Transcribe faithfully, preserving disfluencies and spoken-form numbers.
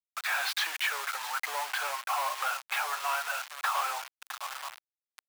has two children with long-term partner Carolina and Kyle.